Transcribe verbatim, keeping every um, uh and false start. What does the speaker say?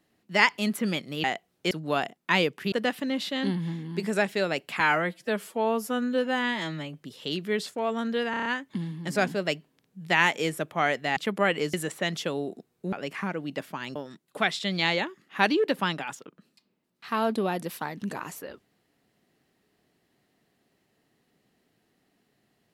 that intimate nature is what I appreciate the definition, mm-hmm. because I feel like character falls under that and like behaviors fall under that. Mm-hmm. And so I feel like that is a part that your part is, is essential. Like, how do we define um, question, Yaya? How do you define gossip? How do I define gossip?